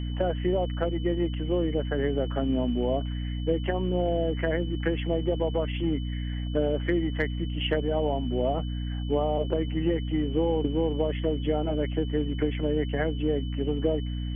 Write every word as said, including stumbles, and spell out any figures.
تأثیرات کاریگری که زوری لسر هیدا کامیان بوا کم که هیدی پیشمرگه باباشی خیلی تکتیکی شریعه وان بوا و درگیری که زور زور باشه جانه دکت هیدی پیشمرگه که هر جیه رزگار